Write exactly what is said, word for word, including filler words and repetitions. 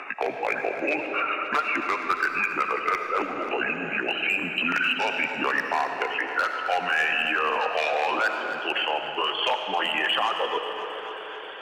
في campagne en pause, la ciudad satellite navegat Európai Unió szintű stratégiai párbeszédet, amely a legfontosabb szakmai és ágazati